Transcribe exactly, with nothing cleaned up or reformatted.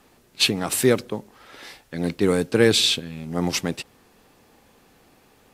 sin acierto. En el tiro de tres eh, no hemos metido.